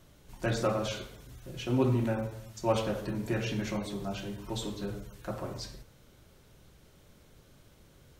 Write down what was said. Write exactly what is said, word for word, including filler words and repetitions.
też zdawać się modlimy, zwłaszcza w tym pierwszym miesiącu naszej posłudze kapłańskiej.